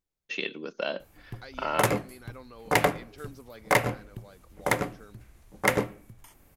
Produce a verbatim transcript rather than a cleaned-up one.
associated with that. Uh, yeah, um, I mean, I don't know in terms of like any kind of like long term